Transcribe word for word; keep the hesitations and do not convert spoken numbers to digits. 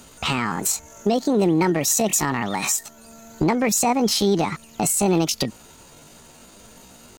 pounds, making them number six on our list. Number seven, cheetah, a synonym to